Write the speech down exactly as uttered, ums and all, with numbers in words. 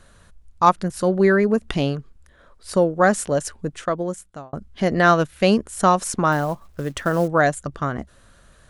often so weary with pain, so restless with troublous thought, had now the faint, soft smile of eternal rest upon it.